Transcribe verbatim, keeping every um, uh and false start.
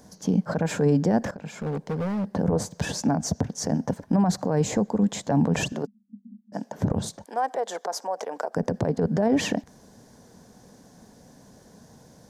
Хорошо едят, хорошо выпивают, рост шестнадцать процентов. Но Москва еще круче, там больше двадцать процентов роста. Но опять же посмотрим, как это пойдет дальше.